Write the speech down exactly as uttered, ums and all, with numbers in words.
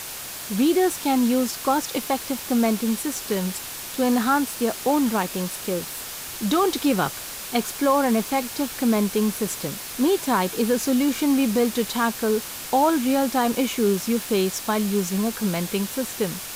Readers can use cost-effective commenting systems to enhance their own writing skills. Don't give up. Explore an effective commenting system. MeTight is a solution we built to tackle all real-time issues you face while using a commenting system.